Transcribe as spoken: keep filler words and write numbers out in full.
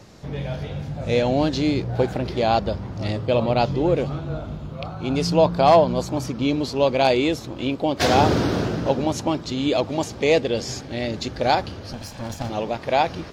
É onde foi franqueada é, pela moradora, e nesse local nós conseguimos lograr isso e encontrar algumas quantias, algumas pedras é, de crack, substância análoga a crack.